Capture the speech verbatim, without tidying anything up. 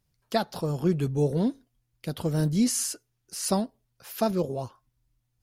quatre rue de Boron, quatre-vingt-dix, cent, Faverois